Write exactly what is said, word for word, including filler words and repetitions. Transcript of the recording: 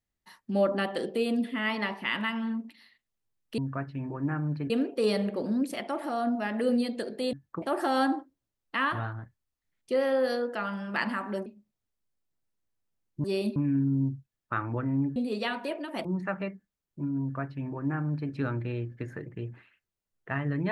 Một là tự tin, hai là khả năng kiếm, quá trình bốn năm trên kiếm tiền cũng sẽ tốt hơn, và đương nhiên tự tin cũng tốt hơn đó. Vâng. Chứ còn bạn học được gì uhm, khoảng bốn thì giao tiếp nó phải sắp hết uhm, quá trình bốn năm trên trường thì thực sự thì cái lớn nhất